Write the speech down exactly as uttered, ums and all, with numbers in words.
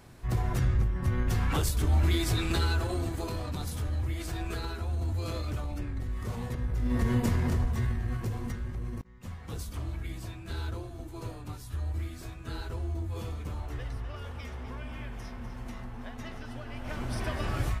My stories are not over, my stories are not over, don't go. My stories are not over, my stories are not over, don't go. This bloke is brilliant, and this is when he comes to life.